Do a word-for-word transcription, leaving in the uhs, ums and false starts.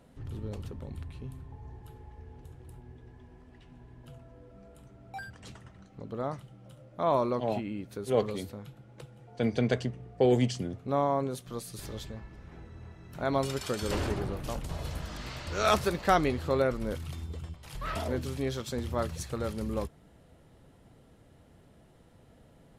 Zbieram te bombki. Dobra. O, Loki, o, to jest Loki. Proste. Ten, ten taki połowiczny. No, on jest prosty strasznie. A ja mam zwykłego Lokiego za to. A ten kamień cholerny. Najtrudniejsza część walki z cholernym Loki.